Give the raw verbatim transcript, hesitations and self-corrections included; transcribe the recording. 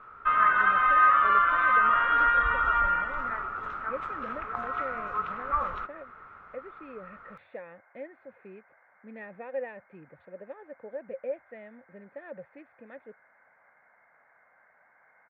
יש לי באמת, כמו שהבנה עכשיו, איזושהי הקשה אינסופית מן העבר אל העתיד. עכשיו, הדבר הזה קורה בעצם, זה נמצא על הבסיס כמעט של